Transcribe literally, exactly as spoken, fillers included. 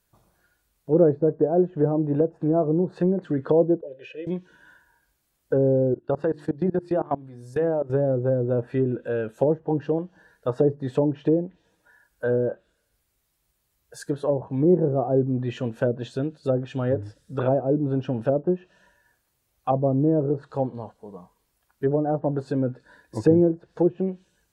Bruder, ich sag dir ehrlich, wir haben die letzten Jahre nur Singles recorded und geschrieben. Äh, das heißt, für dieses Jahr haben wir sehr, sehr, sehr, sehr viel äh, Vorsprung schon. Das heißt, die Songs stehen. Äh, es gibt auch mehrere Alben, die schon fertig sind, sage ich mal jetzt. Drei Alben sind schon fertig. Aber Näheres kommt noch, Bruder. Wir wollen erstmal ein bisschen mit Singles okay. pushen.